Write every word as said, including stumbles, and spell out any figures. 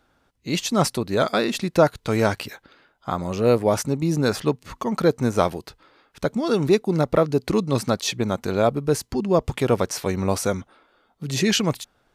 Iść na studia, a jeśli tak, to jakie? A może własny biznes lub konkretny zawód? W tak młodym wieku naprawdę trudno znać siebie na tyle, aby bez pudła pokierować swoim losem. W dzisiejszym odcinku